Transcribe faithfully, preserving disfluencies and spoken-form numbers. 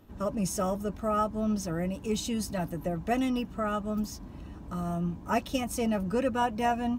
help me solve the problems or any issues. Not that there have been any problems. Um, I can't say enough good about Devin.